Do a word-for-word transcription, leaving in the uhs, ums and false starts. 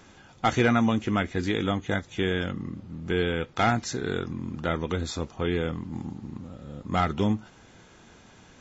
اخیراً هم بانک مرکزی اعلام کرد که به قطع در واقع حساب‌های مردم